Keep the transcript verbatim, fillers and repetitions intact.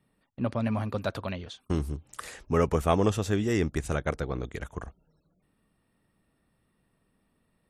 y nos pondremos en contacto con ellos. Uh-huh. Bueno, pues vámonos a Sevilla y empieza la carta cuando quieras, Curro.